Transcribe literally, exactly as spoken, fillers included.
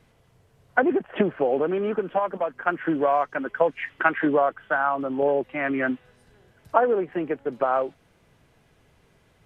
I think it's twofold. I mean, you can talk about country rock and the country rock sound and Laurel Canyon. I really think it's about